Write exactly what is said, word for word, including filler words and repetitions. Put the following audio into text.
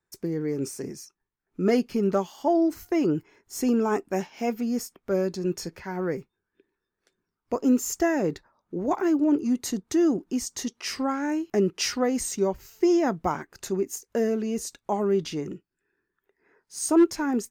experiences, making the whole thing seem like the heaviest burden to carry. But instead, what I want you to do is to try and trace your fear back to its earliest origin. Sometimes